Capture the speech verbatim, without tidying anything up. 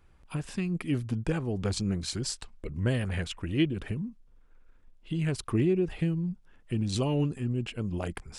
I think if the devil doesn't exist, but man has created him, he has created him in his own image and likeness.